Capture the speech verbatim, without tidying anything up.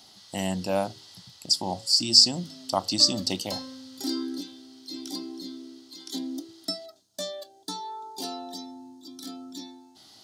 And uh, I guess we'll see you soon. Talk to you soon. Take care.